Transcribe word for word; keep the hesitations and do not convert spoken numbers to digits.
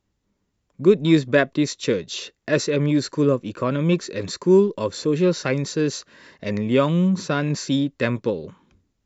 Good News Baptist Church S M U School of Economics and School of Social Sciences and Leong San See Temple